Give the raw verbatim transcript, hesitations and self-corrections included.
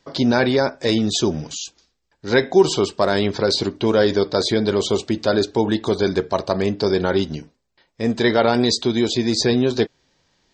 maquinaria e insumos. Recursos para infraestructura y dotación de los hospitales públicos del departamento de Nariño. Entregarán estudios y diseños de